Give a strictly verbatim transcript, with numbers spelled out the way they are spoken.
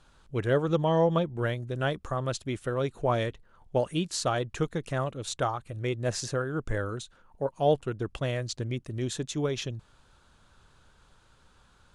Whatever the morrow might bring, the night promised to be fairly quiet, while each side took account of stock and made necessary repairs, or altered their plans to meet the new situation.